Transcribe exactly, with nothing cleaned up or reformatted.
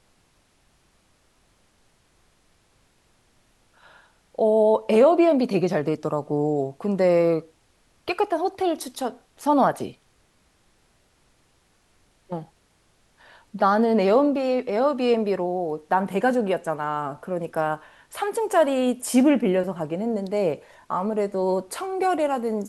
어, 에어비앤비 되게 잘 돼 있더라고. 근데 깨끗한 호텔 추천, 선호하지? 응. 나는 에어비, 에어비앤비로, 난 대가족이었잖아. 그러니까 삼 층짜리 집을 빌려서 가긴 했는데, 아무래도 청결이라든지